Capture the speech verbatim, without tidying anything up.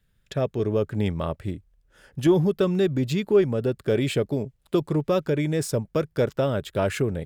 મીઠાપૂર્વકની માફી! જો હું તમને બીજી કોઈ મદદ કરી શકું, તો કૃપા કરીને સંપર્ક કરતાં અચકાશો નહીં.